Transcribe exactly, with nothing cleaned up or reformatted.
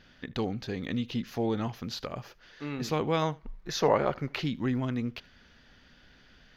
daunting and you keep falling off and stuff, mm. it's like, well, it's alright, I can keep rewinding.